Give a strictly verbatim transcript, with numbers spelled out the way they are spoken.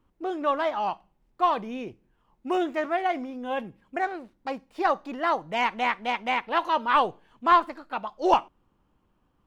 มึงโดนไล่ออกก็ดีมึงจะไม่ได้มีเงินไม่ได้ไปเที่ยวกินเหล้าแดกแดกแดกแดกแล้วก็เมาเมาเสร็จก็กลับมาอ้วก